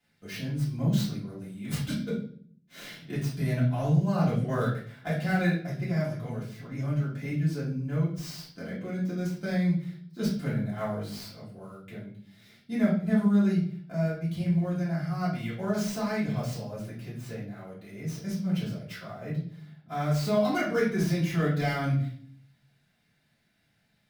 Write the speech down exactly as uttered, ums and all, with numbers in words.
Oceans mostly relieved. It's been a lot of work. I've counted, I think I have like over three hundred pages of notes that I put into this thing. Just put in hours of work and, you know, it never really uh, became more than a hobby or a side hustle, as the kids say nowadays, as much as I tried. Uh, so I'm going to break this intro down